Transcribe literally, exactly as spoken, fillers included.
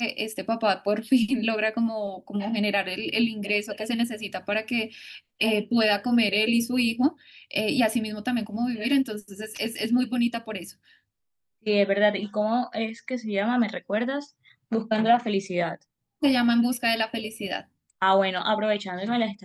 este papá por fin logra como, como generar el, el ingreso que se necesita para que eh, pueda comer él y su hijo, eh, y asimismo también como vivir, entonces es, es, es muy bonita por eso. Sí, es verdad. ¿Y cómo es que se llama? ¿Me recuerdas? Buscando la felicidad. Se llama En busca de la felicidad. Ah, bueno, aprovechando que me la